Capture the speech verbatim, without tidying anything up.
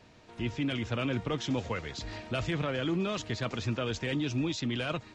y finalizarán el próximo jueves. La cifra de alumnos que se ha presentado este año es muy similar